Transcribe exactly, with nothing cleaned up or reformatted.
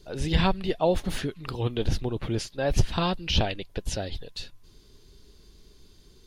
Sie haben die aufgeführten Gründe des Monopolisten als fadenscheinig bezeichnet.